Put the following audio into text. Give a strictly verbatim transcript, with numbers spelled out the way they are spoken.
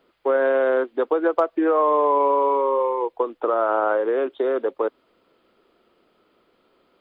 Pues después del partido contra el Elche, después